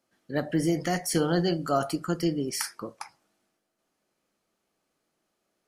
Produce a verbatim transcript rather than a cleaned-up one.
Rappresentazione del gotico tedesco.